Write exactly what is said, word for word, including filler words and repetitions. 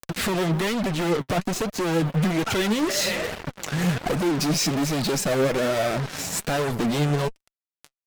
for the game? Did you practice it to do your trainings? I think just this is just our uh, style of the game, you know.